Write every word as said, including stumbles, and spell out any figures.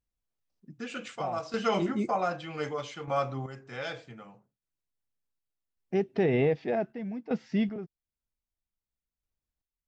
Deixa eu te falar, Tá. você já ouviu E, falar de um negócio chamado E T F, não? E T F, é, tem muitas siglas